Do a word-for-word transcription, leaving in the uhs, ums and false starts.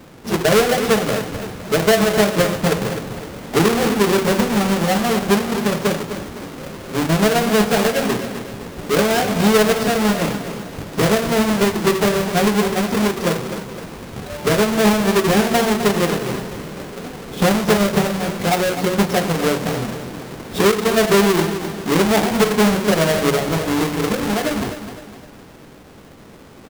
డైరెక్షన్లో గురువులు మన గ్రామాలు గురువులు చేస్తారు. ఈ మండలం చేస్తే అడగండి ఏమా ఈ ఎలక్షన్లోనే జగన్మోహన్ రెడ్డి చెప్పారు, నలుగురు మంత్రులు వచ్చారు. జగన్మోహన్ రెడ్డి జ్ఞానం ఇచ్చారు, సొంత కాలేజీ చూపించాలని చేస్తాను. చేతున్న దేవి ఏ మొహం పెట్టుకుని వచ్చారా మీరు అన్నది అడగండి.